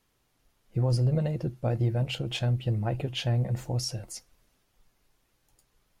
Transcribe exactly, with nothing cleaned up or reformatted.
He was eliminated by the eventual champion Michael Chang in four sets.